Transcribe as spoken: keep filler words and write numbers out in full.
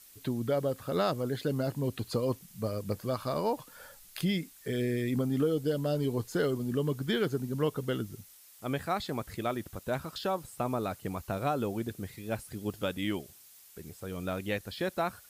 תעודה בהתחלה, אבל יש להם מעט מאוד תוצאות בטווח הארוך, כי אם אני לא יודע מה אני רוצה, או אם אני לא מגדיר את זה, אני גם לא אקבל את זה. המחאה שמתחילה להתפתח עכשיו, שמה לה כמטרה להוריד את מחירי השכירות והדיור. בניסיון להרגיע את השטח,